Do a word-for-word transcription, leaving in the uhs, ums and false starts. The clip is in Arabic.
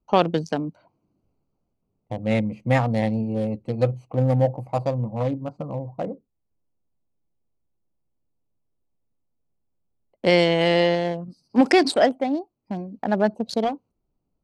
شعور بالذنب. تمام، اشمعنى يعني؟ تقدر تذكر لنا موقف حصل من قريب مثلا او حاجه؟ آه، ممكن سؤال تاني عشان أنا بنسى بسرعة.